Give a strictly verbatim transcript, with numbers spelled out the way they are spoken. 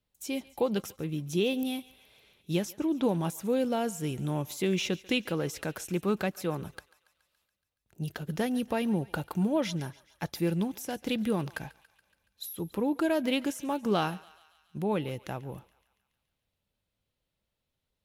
кодекс поведения. Я с трудом освоила азы, но все еще тыкалась, как слепой котенок. Никогда не пойму, как можно отвернуться от ребенка. Супруга Родриго смогла, более того.